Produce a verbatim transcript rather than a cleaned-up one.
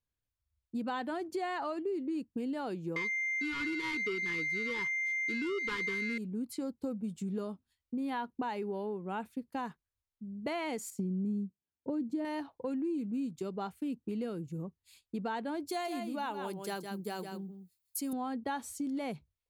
Ìbàdàn jẹ́ olú-ìlú ìpínlẹ̀ Ọ̀yọ́ ní orílẹ̀-èdè Nàìjíríà. Ìlú Ìbàdàn ni ìlú tí ó tóbi jùlọ ní apá ìwọ̀-oòrùn Áfíríkà. Bẹ́ẹ̀ sì ni ó jẹ́ olú-ìlú ìjọba fún ìpínlẹ̀ Ọ̀yọ́. Ìbàdàn jẹ́ ìlú àwọn jagunjagun tí wọ́n dá sílẹ̀